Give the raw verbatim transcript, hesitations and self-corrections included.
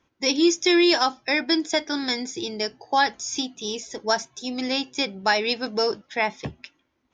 The history of urban settlements in the Quad Cities was stimulated by riverboat traffic.